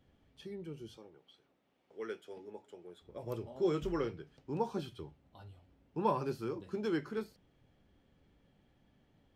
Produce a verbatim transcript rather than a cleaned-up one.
책임져 줄 사람이 없어요. 원래 저 음악 전공했었고. 아 맞아. 어. 그거 여쭤보려고 했는데 음악 하셨죠? 아니요. 음악 안 했어요? 네. 근데 왜 크레스